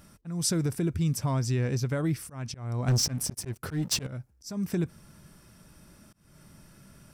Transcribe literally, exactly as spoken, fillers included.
And also the Philippine tarsier is a very fragile and sensitive creature. Some Philippine